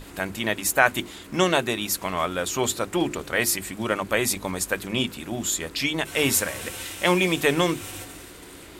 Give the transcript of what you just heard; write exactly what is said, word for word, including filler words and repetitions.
Tantina di stati non aderiscono al suo statuto, tra essi figurano paesi come Stati Uniti, Russia, Cina e Israele. È un limite non